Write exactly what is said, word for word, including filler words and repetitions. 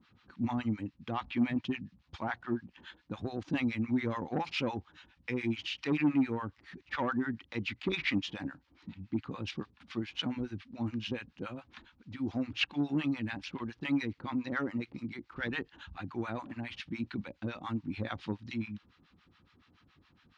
monument, documented, placard, the whole thing. And we are also a state of New York chartered education center, because for, for some of the ones that uh, do homeschooling and that sort of thing, they come there and they can get credit. I go out and I speak about, uh, on behalf of the